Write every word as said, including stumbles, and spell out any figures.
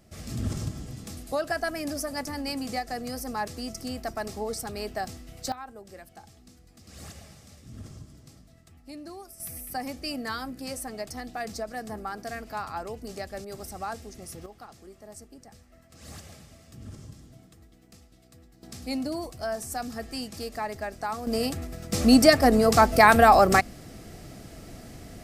कोलकाता में हिंदू संगठन ने मीडिया कर्मियों से मारपीट की, तपन घोष समेत चार लोग गिरफ्तार। हिंदू सहिति नाम के संगठन पर जबरन धर्मांतरण का आरोप, मीडिया कर्मियों को सवाल पूछने से रोका, पूरी तरह से पीटा। हिंदू समहति के कार्यकर्ताओं ने मीडिया कर्मियों का कैमरा और माइक